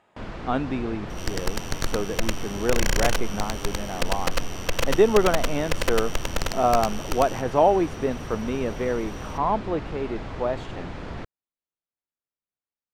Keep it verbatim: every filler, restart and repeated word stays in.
unbelief is, so that we can really recognize it in our life. And then we're going to answer um, what has always been for me a very complicated question